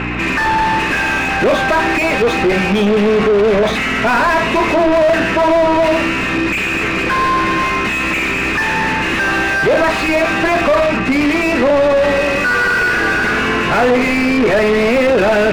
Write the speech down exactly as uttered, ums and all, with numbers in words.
los vaqueros temidos a tu cuerpo. Lleva siempre contigo alegría en el alma.